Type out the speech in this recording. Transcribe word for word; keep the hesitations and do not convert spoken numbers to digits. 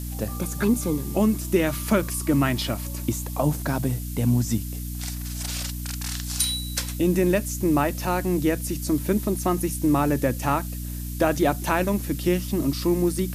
des Einzelnen und der Volksgemeinschaft ist Aufgabe der Musik. In den letzten Maitagen jährt sich zum fünfundzwanzigsten Male der Tag, da die Abteilung für Kirchen- und Schulmusik